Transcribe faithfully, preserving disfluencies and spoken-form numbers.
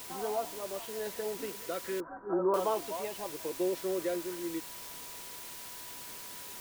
Dumneavoastră la mașină este un pic. Dacă e normal să fie așa, după douăzeci și nouă de ani de limit.